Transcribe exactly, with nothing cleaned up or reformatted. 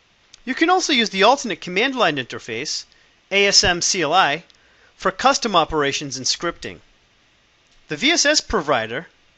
You can also use the alternate command line interface, A S M C L I, for custom operations and scripting. The V S S provider